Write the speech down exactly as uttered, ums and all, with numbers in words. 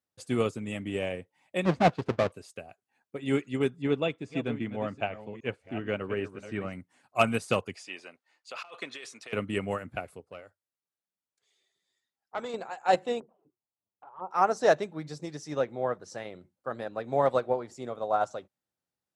duos in the N B A, and it's not just about the stat, but you you would you would like to see yeah, them be more impactful if you were going to raise the ceiling on this Celtics season. So how can Jason Tatum be a more impactful player? I mean, I, I think honestly, I think we just need to see like more of the same from him, like more of like what we've seen over the last like